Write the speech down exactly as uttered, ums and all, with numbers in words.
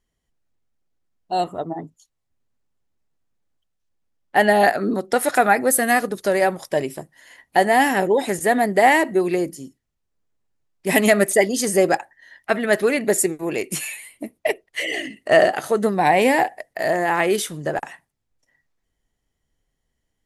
اه فاهمك. انا متفقه معاك بس انا هاخده بطريقه مختلفه. انا هروح الزمن ده بولادي. يعني ما تسالنيش ازاي بقى، قبل ما اتولد بس بولادي. آه، اخدهم معايا، آه، اعيشهم ده بقى.